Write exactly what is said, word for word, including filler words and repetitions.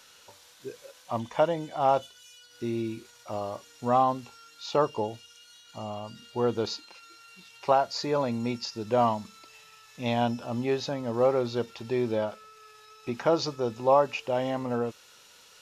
I'm cutting out the uh, round circle um, where the flat ceiling meets the dome, and I'm using a rotozip to do that. Because of the large diameter of